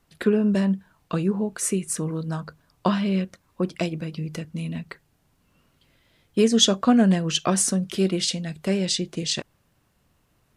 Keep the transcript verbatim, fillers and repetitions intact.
Különben a juhok szétszóródnak, ahelyett, hogy egybegyűjtetnének. Jézus a kananeus asszony kérésének teljesítése